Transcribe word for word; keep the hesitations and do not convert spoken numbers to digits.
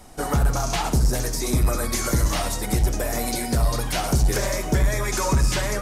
Surrounded by mobsters and a team running deep like a rush to get to bang, and you know the cost. Bang, bang, we going insane.